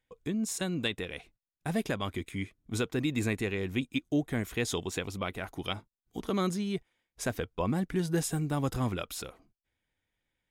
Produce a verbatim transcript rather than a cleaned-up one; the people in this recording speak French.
une scène d'intérêt. Avec la banque Q, vous obtenez des intérêts élevés et aucun frais sur vos services bancaires courants. Autrement dit, ça fait pas mal plus de scènes dans votre enveloppe, ça.